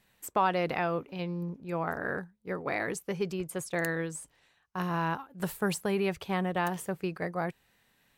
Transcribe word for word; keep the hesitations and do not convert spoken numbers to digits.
spotted out in your your wares. The Hadid sisters, uh, the First Lady of Canada, Sophie Gregoire.